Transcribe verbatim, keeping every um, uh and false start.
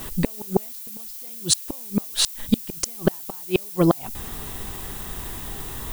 Going west, the Mustang was foremost. You can tell that by the overlap.